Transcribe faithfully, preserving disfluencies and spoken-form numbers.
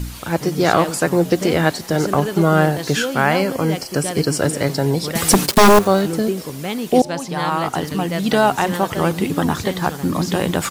Hattet ihr auch, sagen wir bitte, ihr hattet dann auch mal Geschrei und dass ihr das als Eltern nicht akzeptieren wolltet? Oh ja, als mal wieder einfach Leute übernachtet hatten und da in der